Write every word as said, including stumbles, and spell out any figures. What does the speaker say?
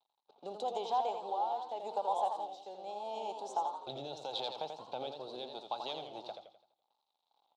Donc toi déjà, les rouages, tu as vu comment ça fonctionnait et tout ça. L'idée d'un stagiaire presse, c'est de permettre aux élèves de troisième d'écarter.